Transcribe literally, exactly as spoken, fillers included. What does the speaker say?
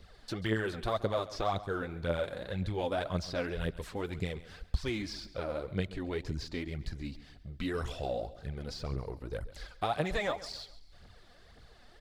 some beers and talk about soccer and uh, and do all that on Saturday night before the game, please uh, make your way to the stadium, to the beer hall in Minnesota over there. Uh, anything else?